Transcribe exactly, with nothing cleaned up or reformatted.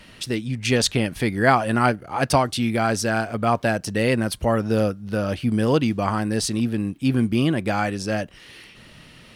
that you just can't figure out. And I, I talked to you guys that, about that today, and that's part of the, the humility behind this. And even, even being a guide is that